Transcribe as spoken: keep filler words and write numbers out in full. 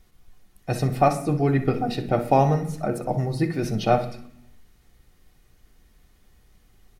Es umfasst sowohl die Bereiche Performance als auch Musikwissenschaft.